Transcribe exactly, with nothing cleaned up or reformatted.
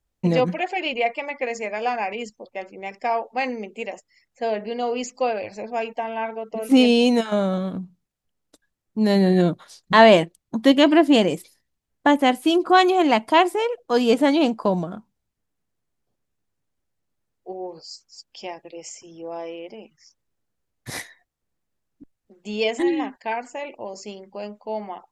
No. Yo preferiría que me creciera la nariz, porque al fin y al cabo, bueno, mentiras, se vuelve un obisco de verse eso ahí tan largo todo el tiempo. Sí, no. No, no, no. A ver, ¿tú qué prefieres? ¿Pasar cinco años en la cárcel o diez años en coma? Uf, qué agresiva eres. ¿Diez en la cárcel o cinco en coma?